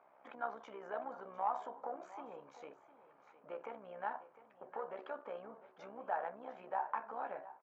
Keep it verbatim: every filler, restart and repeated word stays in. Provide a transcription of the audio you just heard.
que nós utilizamos o nosso consciente determina o poder que eu tenho de mudar a minha vida agora.